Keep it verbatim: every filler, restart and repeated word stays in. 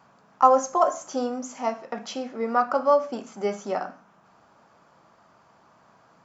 our sports teams have achieved remarkable feats this year